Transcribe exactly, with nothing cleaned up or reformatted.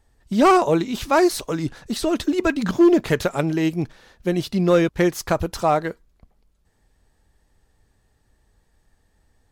Ja, Olli, ich weiß, Olli, ich sollte lieber die grüne Kette anlegen, wenn ich die neue Pelzkappe trage.